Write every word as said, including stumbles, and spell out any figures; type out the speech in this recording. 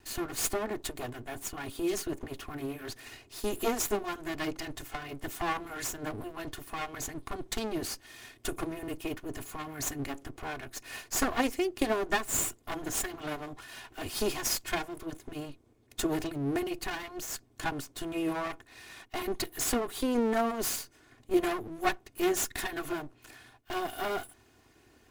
sort of started together. That's why he is with me twenty years. He is the one that identified the farmers and that we went to farmers and continues to communicate with the farmers and get the products. So I think, you know, that's on the same level. Uh, he has traveled with me to Italy many times, comes to New York, and so he knows, you know, what is kind of a, a, a